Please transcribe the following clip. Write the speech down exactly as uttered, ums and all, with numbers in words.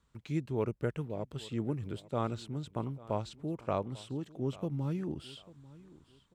ترکی دورٕ پیٹھٕ واپس یِوُن ہندوستانس منز پنُن پاسپورٹ راونہٕ سۭتۍ گوس بہٕ مایوس ۔